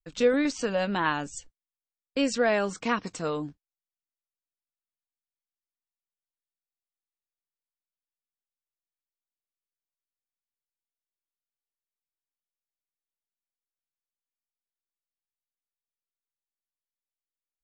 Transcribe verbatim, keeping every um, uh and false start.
of Jerusalem as Israel's capital.